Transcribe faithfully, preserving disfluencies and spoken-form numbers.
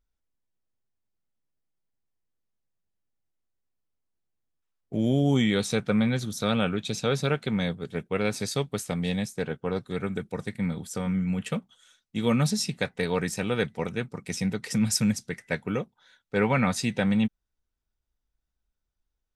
Uy, o sea, también les gustaba la lucha, ¿sabes? Ahora que me recuerdas eso, pues también este recuerdo que era un deporte que me gustaba a mí mucho. Digo, no sé si categorizarlo deporte porque siento que es más un espectáculo, pero bueno, sí, también